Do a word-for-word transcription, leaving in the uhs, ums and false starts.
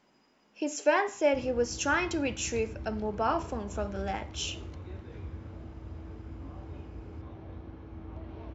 His friend said he was trying to retrieve a mobile phone from the ledge.